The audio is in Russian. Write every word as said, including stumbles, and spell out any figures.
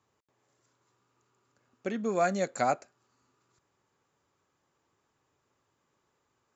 пребывание cut